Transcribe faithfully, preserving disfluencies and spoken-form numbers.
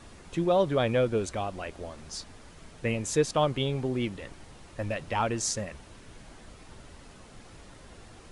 Too well do I know those godlike ones. They insist on being believed in, and that doubt is sin.